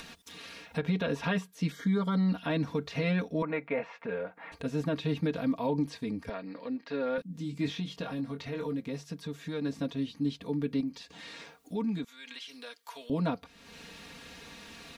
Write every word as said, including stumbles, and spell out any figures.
Herr Peter, es heißt, Sie führen ein Hotel ohne Gäste. Das ist natürlich mit einem Augenzwinkern. Und äh, die Geschichte, ein Hotel ohne Gäste zu führen, ist natürlich nicht unbedingt ungewöhnlich in der Corona-